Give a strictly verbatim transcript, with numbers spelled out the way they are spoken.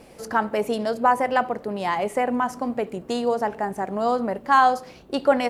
Los campesinos va a ser la oportunidad de ser más competitivos, alcanzar nuevos mercados y con eso